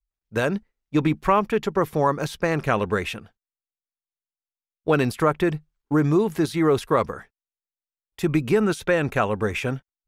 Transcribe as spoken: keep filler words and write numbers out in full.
Then, you'll be prompted to perform a span calibration. When instructed, remove the zero scrubber. To begin the span calibration,